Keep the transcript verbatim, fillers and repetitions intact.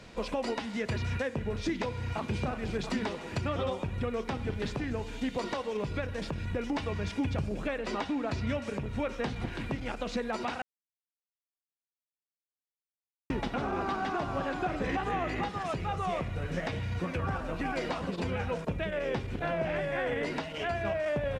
como billetes en mi bolsillo, ajustar mis vestidos. No, no, yo no cambio mi estilo, ni por todos los verdes del mundo me escuchan mujeres maduras y hombres muy fuertes, niñatos en la barra. ¡Ah! ¡No pueden verme! ¡Vamos, vamos, vamos! ¡Controlando mi ¡Ey! ¡Ey! ¡Ey!